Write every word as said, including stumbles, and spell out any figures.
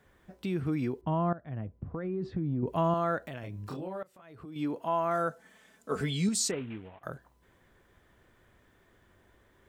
you who you are, and I praise who you are, and I glorify who you are, or who you say you are.